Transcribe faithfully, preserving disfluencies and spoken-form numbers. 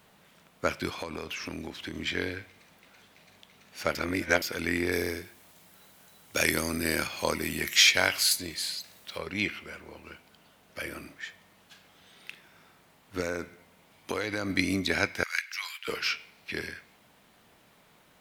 وقتی حالاتشون گفته میشه فقط در مسئله بیان حال یک شخص نیست، تاریخ در واقع بیان میشه و باید هم به این جهت توجه داشت که